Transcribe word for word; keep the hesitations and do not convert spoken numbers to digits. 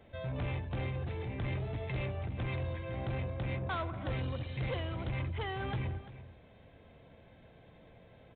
Oh, who, who, who?